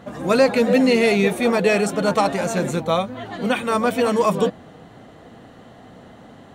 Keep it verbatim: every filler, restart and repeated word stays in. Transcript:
ولكن بالنهاية في مدارس بدها تعطي أساتذتها ونحن ما فينا نوقف ضد